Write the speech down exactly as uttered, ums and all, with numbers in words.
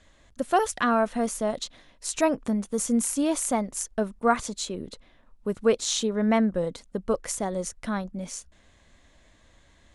The first hour of her search strengthened the sincere sense of gratitude with which she remembered the bookseller's kindness.